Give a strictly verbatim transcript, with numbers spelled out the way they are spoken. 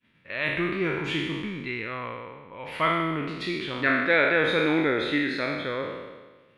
at du lige har kunne se forbi det og, og fange nogle af de ting, som... Jamen, der, der er så nogen, der vil sige det samme til os.